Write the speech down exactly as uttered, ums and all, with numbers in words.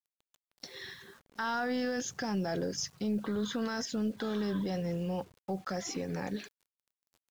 Ha habido escándalos, incluso un asunto de lesbianismo ocasional.